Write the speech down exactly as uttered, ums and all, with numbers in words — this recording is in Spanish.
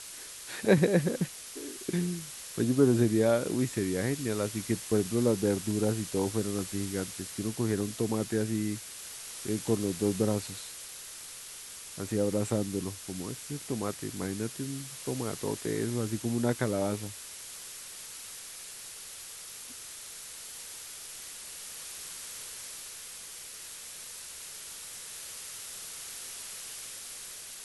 Oye, pero sería, uy, sería genial, así que, por ejemplo, las verduras y todo fueran así gigantes, que uno cogiera un tomate así eh, con los dos brazos, así abrazándolo, como este tomate, imagínate un tomatote, eso, así como una calabaza.